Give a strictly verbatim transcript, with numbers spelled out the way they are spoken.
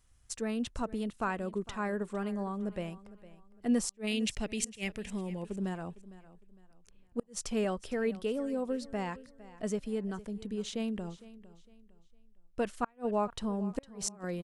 Strange Puppy and Fido grew tired of running along the bank, and the strange puppy scampered home over the meadow, with his tail carried gaily over his back, as if he had nothing to be ashamed of. But Fido walked home very sorry